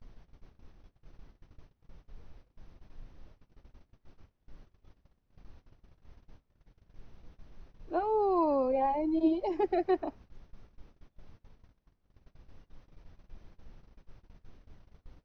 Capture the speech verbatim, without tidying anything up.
أوه يعني.